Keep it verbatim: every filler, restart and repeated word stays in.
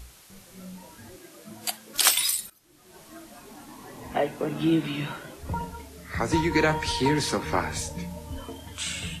I forgive you. How did you get up here so fast?